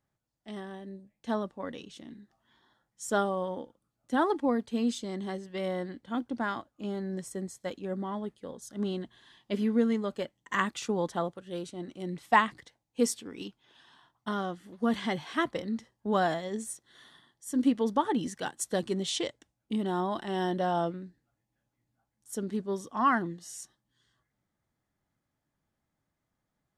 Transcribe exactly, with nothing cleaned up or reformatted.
and teleportation. So teleportation has been talked about in the sense that your molecules, I mean, if you really look at actual teleportation in fact history of what had happened was some people's bodies got stuck in the ship, you know, and um, some people's arms